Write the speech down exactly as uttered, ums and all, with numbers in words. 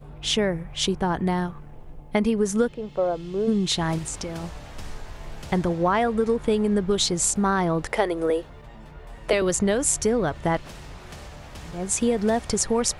Sure, she thought now. And he was looking for a moonshine still. And the wild little thing in the bushes smiled cunningly. There was no still up that. As he had left his horse